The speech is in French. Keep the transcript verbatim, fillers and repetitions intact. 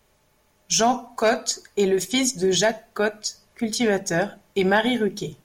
Jean Cot est le fils de Jacques Cot, cultivateur, et Marie Ruquet.